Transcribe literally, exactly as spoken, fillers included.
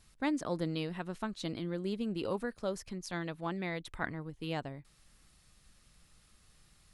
Friends old and new have a function in relieving the over-close concern of one marriage partner with the other.